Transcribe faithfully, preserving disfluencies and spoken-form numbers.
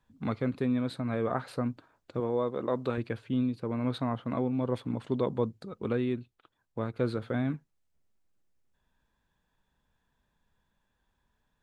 مكان تاني مثلا هيبقى احسن. طب هو القبض هيكفيني؟ طب انا مثلا عشان اول مرة فالمفروض اقبض قليل، وهكذا، فاهم؟